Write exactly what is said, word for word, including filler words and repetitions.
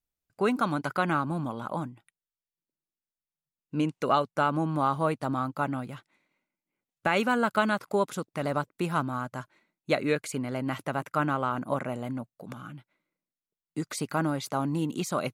Kuinka monta kanaa mummolla on? Minttu auttaa mummoa hoitamaan kanoja. Päivällä kanat kuopsuttelevat pihamaata ja yöksi ne lennähtävät kanalaan orrelle nukkumaan. Yksi kanoista on niin iso,